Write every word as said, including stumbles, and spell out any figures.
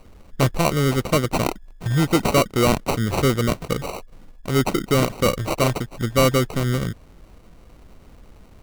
My partner was a clever chap, and he looked up to us in the further mattress. I took the answer and started the Virgo to learn.